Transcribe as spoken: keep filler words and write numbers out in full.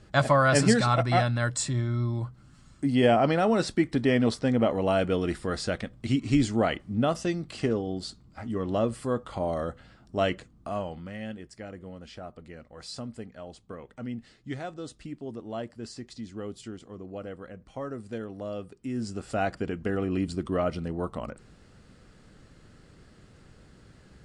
F R S has got to be I, in there too. Yeah, I mean, I want to speak to Daniel's thing about reliability for a second. He he's right. Nothing kills your love for a car like, oh man, it's got to go in the shop again, or something else broke. I mean, you have those people that like the sixties Roadsters or the whatever, and part of their love is the fact that it barely leaves the garage and they work on it.